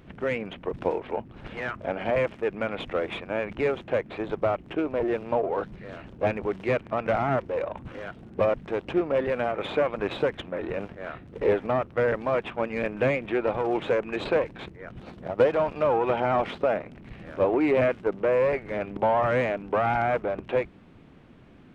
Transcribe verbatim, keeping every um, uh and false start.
Green's proposal, yeah, and half the administration, and it gives Texas about two million more yeah. than it would get under our bill. Yeah. But uh, two million out of seventy-six million yeah. is not very much when you endanger the whole seventy-six. Yeah. Now they don't know the House thing, yeah. but we had to beg and borrow and bribe and take